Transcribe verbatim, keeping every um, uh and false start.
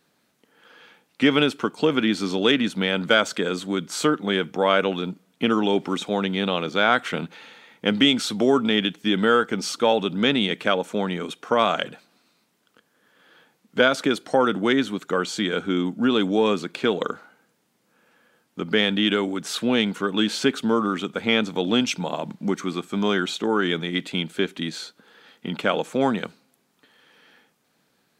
Given his proclivities as a ladies' man, Vasquez would certainly have bridled an interloper's horning in on his action, and being subordinated to the Americans scalded many a Californio's pride. Vasquez parted ways with Garcia, who really was a killer. The bandito would swing for at least six murders at the hands of a lynch mob, which was a familiar story in the eighteen fifties in California.